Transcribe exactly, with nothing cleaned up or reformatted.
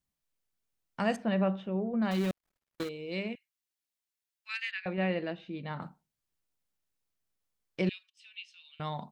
Adesso ne faccio una io. E qual è la capitale della Cina? E le opzioni sono